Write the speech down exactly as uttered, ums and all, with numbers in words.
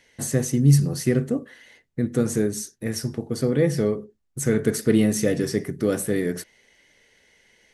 a sí mismo, ¿cierto? Entonces, es un poco sobre eso, sobre tu experiencia. Yo sé que tú has tenido